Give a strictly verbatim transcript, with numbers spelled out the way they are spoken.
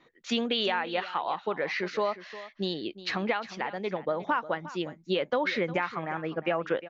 经历啊也好啊，或者是说你成长起来的那种文化环境，也都是人家衡量的一个标准。